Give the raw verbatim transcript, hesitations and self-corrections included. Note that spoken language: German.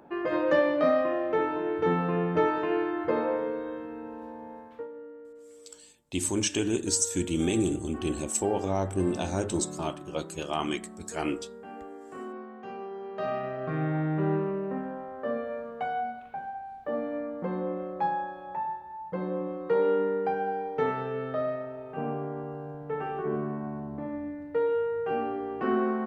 Die Fundstelle ist für die Mengen und den hervorragenden Erhaltungsgrad ihrer Keramik bekannt.